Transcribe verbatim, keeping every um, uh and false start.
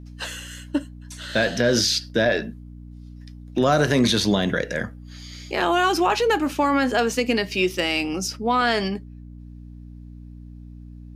that does that. A lot of things just aligned right there. Yeah, when I was watching that performance, I was thinking a few things. One,